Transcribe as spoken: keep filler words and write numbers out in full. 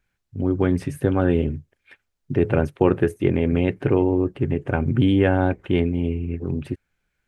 Muy buen sistema de, de transportes. Tiene metro, tiene tranvía, tiene un sistema